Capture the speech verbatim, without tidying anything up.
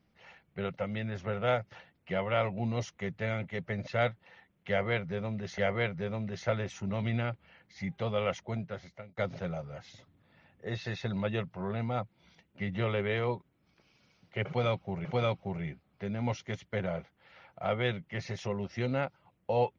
Pero también es verdad que habrá algunos que tengan que pensar que a ver de dónde si a ver de dónde sale su nómina si todas las cuentas están canceladas. Ese es el mayor problema que yo le veo que pueda ocurrir, pueda ocurrir. Tenemos que esperar a ver qué se soluciona o